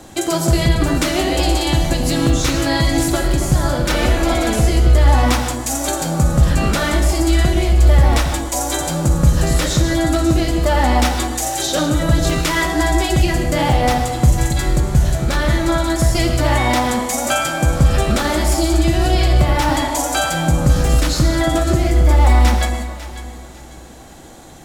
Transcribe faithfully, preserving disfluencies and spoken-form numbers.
Плоская модель и необходим мужчина, не сладкий соловей, мамасита, моя сеньорита, сочная бомбита, show me what you got, let me get that, моя мамасита, моя сеньорита, сочная бомбита.